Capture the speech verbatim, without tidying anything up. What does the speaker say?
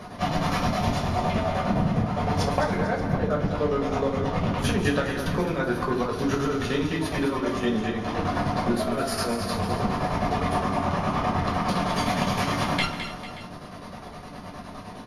Co fajne, nie? Tak, wszędzie tak jest, tylko nawet kurwa, dużo gdzie indziej, speedrony gdzie indziej. Więc bez sensu.